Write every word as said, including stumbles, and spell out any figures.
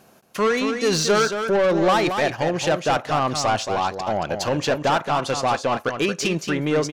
Free dessert for life at homechef dot com slash locked on. That's homechef dot com slash locked on for eighteen free meals.